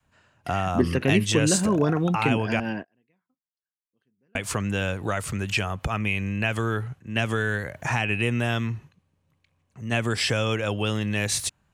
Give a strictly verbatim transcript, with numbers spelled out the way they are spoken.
um, and بالتكاليف just كلها وأنا ممكن Iowa got آآ right from the right from the jump. I mean, never never had it in them. Never showed a willingness to